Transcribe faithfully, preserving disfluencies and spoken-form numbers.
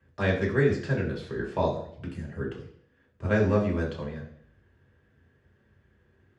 I have the greatest tenderness for your father, he began hurriedly. But I love you, Antonia.